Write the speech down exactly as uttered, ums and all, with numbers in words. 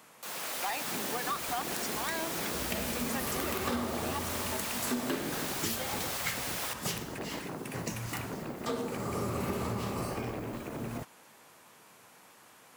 right? We're not promised tomorrow. Things are